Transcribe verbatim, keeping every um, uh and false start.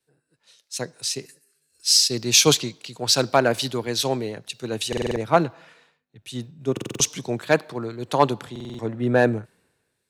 Ça c'est c'est des choses qui qui concernent pas la vie d'oraison, mais un petit peu la vie générale et puis d'autres choses plus concrètes pour le le temps de prier pour lui-même.